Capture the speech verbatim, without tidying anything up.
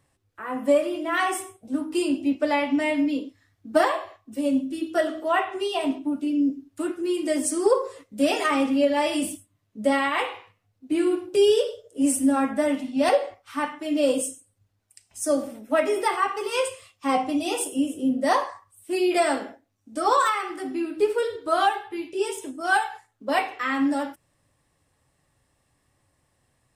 I'm very nice looking. People admire me. But when people caught me and put in put me in the zoo, then I realized that beauty is not the real happiness. So what is the happiness? Happiness is in the freedom. Though I am the beautiful bird, prettiest bird, but I am not